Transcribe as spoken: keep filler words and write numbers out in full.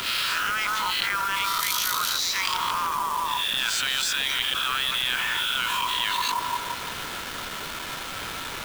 Enemy formulating creature with a single blow. So you're saying we have no idea?